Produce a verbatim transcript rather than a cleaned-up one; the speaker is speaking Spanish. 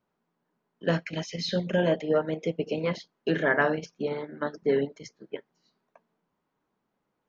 Las clases son relativamente pequeñas y rara vez tienen más de veinte estudiantes.